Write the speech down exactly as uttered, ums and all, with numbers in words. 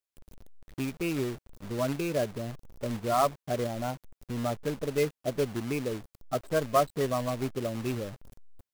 C T U ਗੁਆਂਢੀ ਰਾਜਾਂ ਪੰਜਾਬ, ਹਰਿਆਣਾ, ਹਿਮਾਚਲ ਪ੍ਰਦੇਸ਼ ਅਤੇ ਦਿੱਲੀ ਲਈ ਅਕਸਰ ਬੱਸ ਸੇਵਾਵਾਂ ਵੀ ਚਲਾਉਂਦੀ ਹੈ।